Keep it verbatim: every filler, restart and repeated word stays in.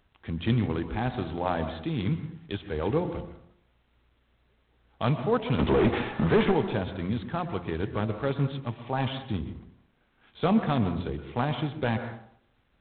continually passes live steam is failed open. Unfortunately, visual testing is complicated by the presence of flash steam. Some condensate flashes back